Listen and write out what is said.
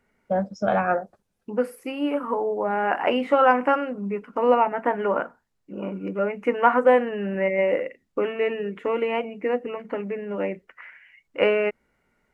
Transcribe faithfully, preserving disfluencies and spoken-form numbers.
كمان في سوق العمل؟ بصي، هو اي شغل عامه بيتطلب عامه لغه. يعني لو انت ملاحظه ان كل الشغل يعني كده كلهم طالبين لغات.